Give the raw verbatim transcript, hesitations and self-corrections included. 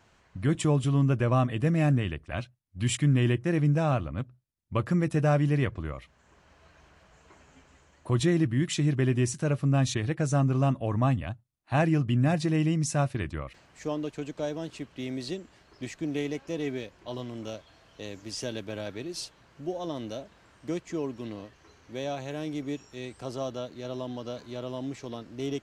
Göç yolculuğunda devam edemeyen leylekler, düşkün leylekler evinde ağırlanıp, bakım ve tedavileri yapılıyor. Kocaeli Büyükşehir Belediyesi tarafından şehre kazandırılan Ormanya, her yıl binlerce leyleği misafir ediyor. Şu anda Çocuk Hayvan Çiftliğimizin Düşkün Leylekler Evi alanında e, bizlerle beraberiz. Bu alanda göç yorgunu veya herhangi bir e, kazada, yaralanmada yaralanmış olan leylek